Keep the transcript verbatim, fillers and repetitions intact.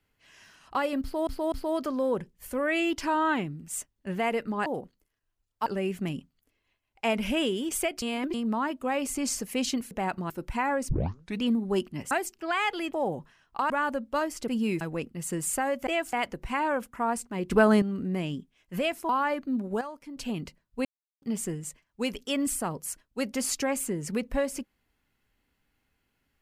I implored the Lord three times that it might leave me. And he said to me, my grace is sufficient about my for power is in weakness. Most gladly, for I rather boast of you my weaknesses, so that therefore the power of Christ may dwell in me. Therefore I am well content with weaknesses, with insults, with distresses, with persecution.